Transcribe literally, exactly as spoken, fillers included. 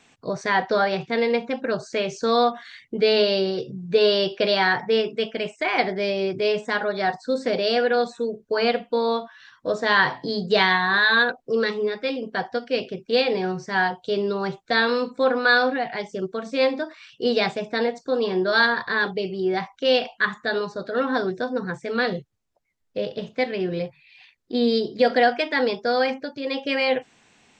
O sea, todavía están en este proceso de, de crear, de, de crecer, de, de desarrollar su cerebro, su cuerpo, o sea, y ya imagínate el impacto que, que tiene, o sea, que no están formados re- al cien por ciento y ya se están exponiendo a, a bebidas que hasta nosotros los adultos nos hace mal. Eh, es terrible. Y yo creo que también todo esto tiene que ver